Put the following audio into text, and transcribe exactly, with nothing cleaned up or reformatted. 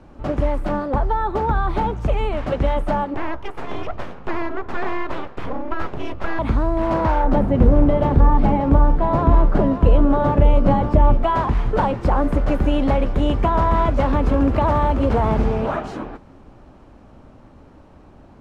जैसा लगा हुआ है चिप जैसा बस ढूंढ रहा है मौका खुल के मारेगा चौका बाई चांस किसी लड़की का जहाँ झुमका गिरा रे।